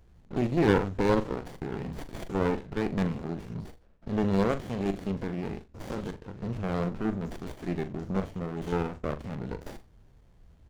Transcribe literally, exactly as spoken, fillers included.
The year of the Alpha experience destroyed great many illusions, and in the election of eighteen thirty-eight, the subject of internal improvements was treated with much more reserve by candidates.